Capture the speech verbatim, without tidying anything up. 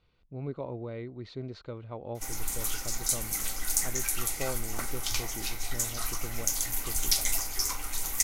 When we got away, we soon discovered how awful the surface had become. Added to the forming difficulties, the snow had become wet and sticky.